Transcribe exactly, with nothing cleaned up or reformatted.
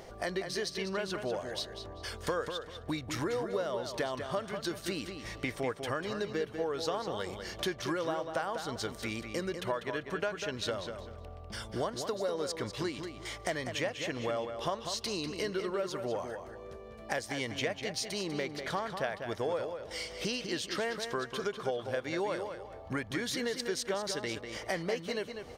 and existing reservoirs. First, we drill wells down hundreds of feet before turning the bit horizontally to drill out thousands of feet in the targeted production zone. Once the well is complete, an injection well pumps steam into the reservoir. As the injected steam makes contact with oil, heat is transferred to the cold heavy oil, reducing its viscosity and making it